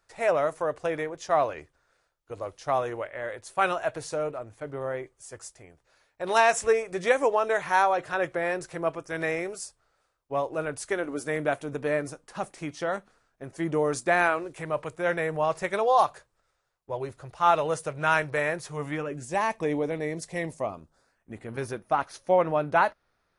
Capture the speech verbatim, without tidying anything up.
Taylor for a playdate with Charlie. Good Luck Charlie will air its final episode on February sixteenth. And lastly, did you ever wonder how iconic bands came up with their names? Well, Lynyrd Skynyrd was named after the band's Tough Teacher, and Three Doors Down came up with their name while taking a walk. Well, we've compiled a list of nine bands who reveal exactly where their names came from. And you can visit fox four one one dot com